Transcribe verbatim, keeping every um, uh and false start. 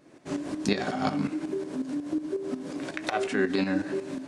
Yeah, um, after dinner.